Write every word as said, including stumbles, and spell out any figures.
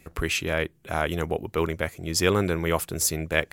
appreciate uh, you know what we're building back in New Zealand, and we often send back